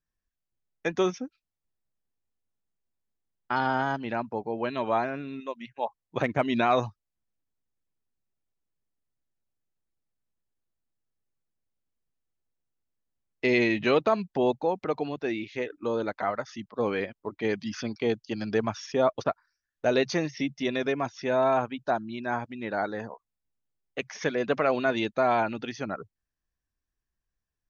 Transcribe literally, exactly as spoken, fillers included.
Entonces, ah, mira un poco, bueno, va en lo mismo, va encaminado. Eh, yo tampoco, pero como te dije, lo de la cabra sí probé, porque dicen que tienen demasiada, o sea, la leche en sí tiene demasiadas vitaminas, minerales, excelente para una dieta nutricional.